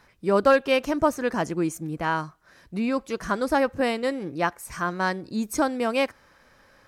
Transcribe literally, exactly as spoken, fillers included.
여덟 개의 캠퍼스를 가지고 있습니다. 뉴욕주 간호사협회에는 약 사만 이천 명의